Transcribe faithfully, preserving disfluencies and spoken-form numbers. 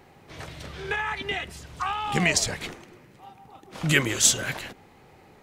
Magnets! Oh! Give me a sec. Give me a sec.